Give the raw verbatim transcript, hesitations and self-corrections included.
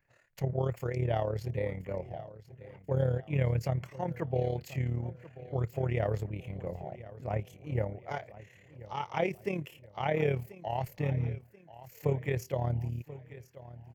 to work for eight hours a day and go home. Where, you know, it's uncomfortable to work forty hours a week and go home. Like, you know, I, I think I have often focused on the